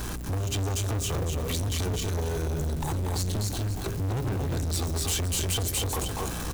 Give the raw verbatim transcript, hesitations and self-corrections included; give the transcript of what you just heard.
Możecie zacząć zapisać się Kuniowskim, Nobel biznesowy, przyjęty przez przekład.